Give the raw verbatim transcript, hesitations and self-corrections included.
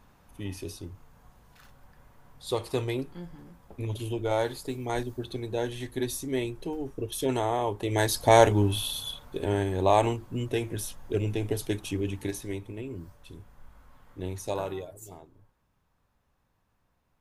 difícil, assim. Só que também, Uhum. em outros lugares, tem mais oportunidade de crescimento profissional, tem mais cargos. É, lá não, não tem, pers- eu não tenho perspectiva de crescimento nenhum, assim, nem Ah, salarial, sim. nada.